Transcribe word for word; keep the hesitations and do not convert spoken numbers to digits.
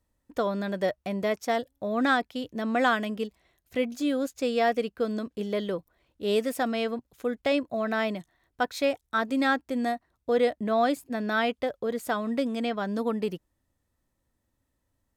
തോന്നണത് എന്താച്ചാൽ ഓണാക്കി നമ്മളാണെങ്കിൽ ഫ്രിഡ്ജ് യൂസ് ചെയ്യാതിരിക്കൊന്നും ഇല്ലല്ലോ ഏത് സമയവും ഫുൾടൈം ഓണായിന് പക്ഷെ അതിനാത്തിന്ന് ഒരു നോയ്സ് നന്നായിട്ട് ഒരു സൗണ്ട് ഇങ്ങനെ വന്നുകൊണ്ടിരി